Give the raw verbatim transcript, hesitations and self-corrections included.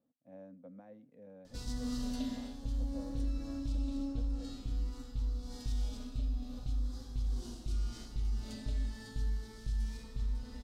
En bij mij uh, heeft het